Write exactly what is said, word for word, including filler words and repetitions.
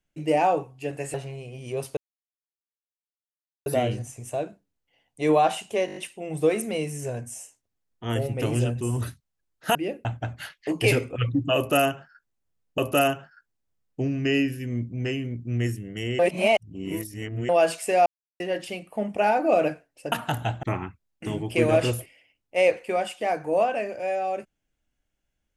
ideal de antecipação e hospedagem, Sim. assim, sabe? Eu acho que é tipo uns dois meses antes, Ah, ou um então eu mês já tô. antes. Sabia? O Eu já, quê? aqui falta, falta um mês e meio, um mês e meio. É, E é muito. eu acho que você você já tinha que comprar agora, sabe? Tá. Então eu vou Porque eu cuidar pra. acho, é, porque eu acho que agora é a hora